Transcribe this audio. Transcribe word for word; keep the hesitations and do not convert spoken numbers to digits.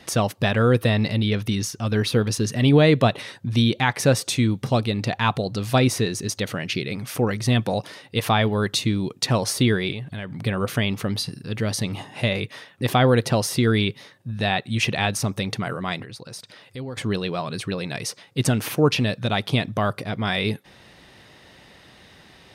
itself better than any of these other services anyway, but the access to plug into Apple devices is differentiating. For example, if I were to tell Siri, and I'm going to refrain from addressing Hey, if I were to tell Siri that you should add something to my reminders list, it works really well and is really nice. It's unfortunate that I can't bark at my